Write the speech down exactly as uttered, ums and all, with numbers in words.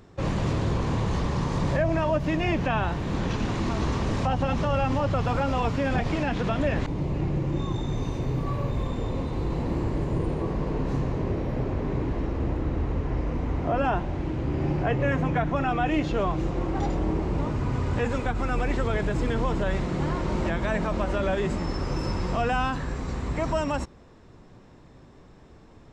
Es una bocinita. Pasan todas las motos tocando bocina en la esquina, yo también. Hola, ahí tenés un cajón amarillo. Es un cajón amarillo para que te estaciones vos ahí. Y acá dejas pasar la bici. Hola, ¿qué podemos hacer?